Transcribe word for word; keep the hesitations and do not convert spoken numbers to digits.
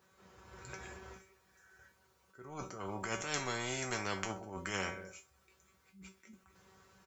круто угадай мое имя на букву г